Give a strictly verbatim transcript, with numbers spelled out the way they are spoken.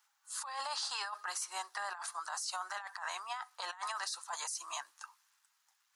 Fue elegido presidente de la fundación de la Academia el año de su fallecimiento.